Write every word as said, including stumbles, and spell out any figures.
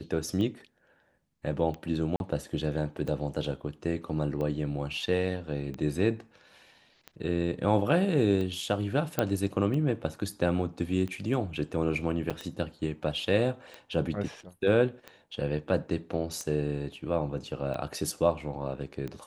j'étais au SMIC. Et bon, plus ou moins parce que j'avais un peu d'avantages à côté, comme un loyer moins cher et des aides. Et, et en vrai, j'arrivais à faire des économies, mais parce que c'était un mode de vie étudiant. J'étais en logement universitaire qui est pas cher, Ouais, j'habitais c'est tout ça. seul, j'avais pas de dépenses, euh, tu vois, on va dire euh, accessoires, genre avec euh, d'autres